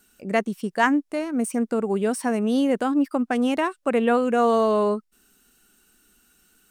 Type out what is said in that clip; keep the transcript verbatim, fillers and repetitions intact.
gratificante. Me siento orgullosa de mí y de todas mis compañeras por el logro